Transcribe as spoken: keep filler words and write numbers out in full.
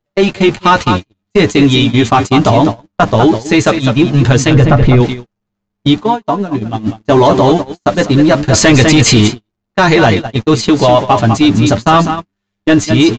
A K Party 即係正義與發展黨得到四十二點五 percent 嘅得票，而該黨嘅聯盟就攞到十一點一 percent 嘅支持，加起嚟亦都超過百分之五十三。因此，